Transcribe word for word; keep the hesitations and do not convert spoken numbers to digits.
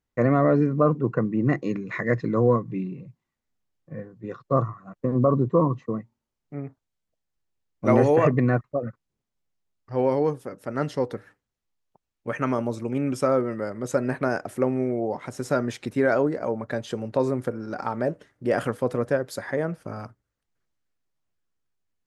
كريم عبد العزيز برضو كان بينقي الحاجات اللي هو بي... آه، بيختارها عشان برضو تقعد شوية مم. لو والناس هو تحب إنها تتفرج. هو هو ف- فنان شاطر، واحنا ما مظلومين بسبب مثلا ان احنا افلامه حاسسها مش كتيره قوي، او ما كانش منتظم في الاعمال، جه اخر فتره تعب صحيا. ف